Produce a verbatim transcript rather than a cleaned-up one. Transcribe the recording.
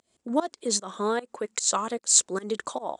What is the high, quixotic, splendid call?